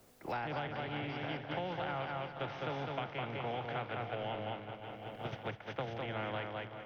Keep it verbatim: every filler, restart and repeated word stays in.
Last like, like he, he pulls out the still fucking gold-covered horn with, with still, you know, like, like